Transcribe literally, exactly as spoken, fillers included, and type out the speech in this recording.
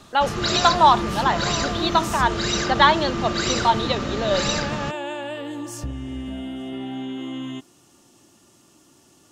เราพี่ต้องรอถึงเมื่อไหร่คือพี่ต้องการจะได้เงินสดคืนตอนนี้เดี๋ยวนี้เลย